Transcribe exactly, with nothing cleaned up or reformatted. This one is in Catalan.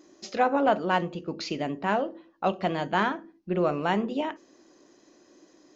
Es troba a l'Atlàntic occidental: el Canadà, Groenlàndia.